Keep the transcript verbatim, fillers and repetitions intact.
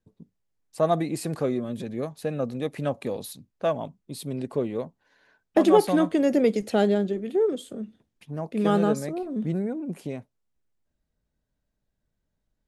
Sana bir isim koyayım önce diyor. Senin adın diyor Pinokyo olsun. Tamam. İsmini koyuyor. Ondan Acaba sonra Pinokyo ne demek İtalyanca biliyor musun? Bir Pinokyo ne manası var demek? mı? Bilmiyorum ki.